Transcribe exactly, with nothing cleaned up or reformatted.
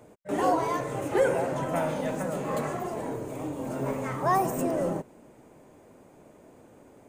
那我要去看，要看什么？我要去。